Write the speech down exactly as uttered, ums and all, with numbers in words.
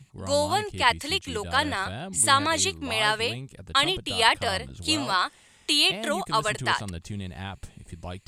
Goan Catholic लोकांना सामाजिक मेळावे आणि टियाटर किंवा टिएट्रो आवडतात.